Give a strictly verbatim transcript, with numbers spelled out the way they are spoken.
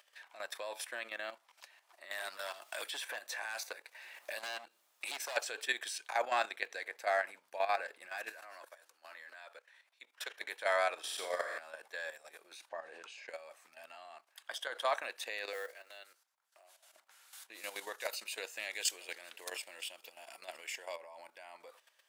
on a twelve string, you know, and uh, it was just fantastic. And then he thought so too, because I wanted to get that guitar, and he bought it. You know, I didn't. I don't know if I had the money or not, but he took the guitar out of the store, you know, that day, like it was part of his show. From then on, I started talking to Taylor, and then uh, you know, we worked out some sort of thing. I guess it was like an endorsement or something. I'm not really sure how it all went down, but